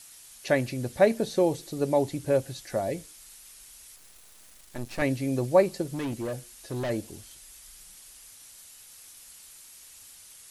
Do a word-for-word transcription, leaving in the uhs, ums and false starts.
changing the paper source to the multi-purpose tray, and changing the weight of media to labels.